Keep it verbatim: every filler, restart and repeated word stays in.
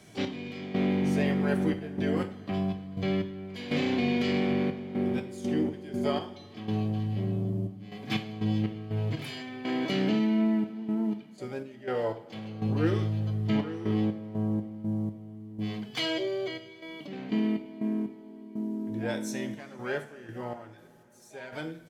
Same riff we've been doing. And then scoot with your thumb. So then you go root, root. And do that same kind of riff where you're going seven,